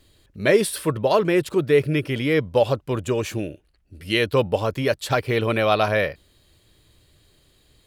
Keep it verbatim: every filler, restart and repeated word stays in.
میں اس فٹ بال میچ کو دیکھنے کے لیے بہت پرجوش ہوں! یہ تو بہت ہی اچھا کھیل ہونے والا ہے۔